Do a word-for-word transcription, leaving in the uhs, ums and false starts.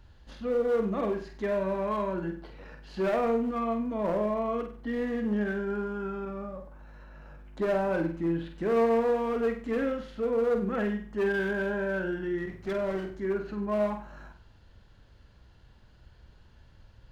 Sanoskäälit sanomatine. Kälkis kälkis maiteli, kälkis ma